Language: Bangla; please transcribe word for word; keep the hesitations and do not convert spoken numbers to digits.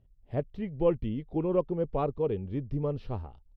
হ্যাটট্রিক বলটি কোনরকমে পার করেন ঋদ্ধিমান সাহা